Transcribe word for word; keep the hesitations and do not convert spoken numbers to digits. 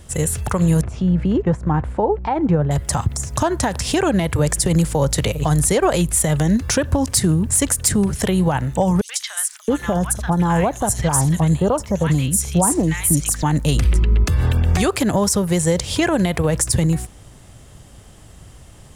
from your T V, your smartphone, and your laptops. Contact Hero Networks twenty-four today on zero eight seven, two two two, six two three one or reach us on our WhatsApp line on zero seven eight, one eight six one eight. You can also visit Hero Networks twenty-four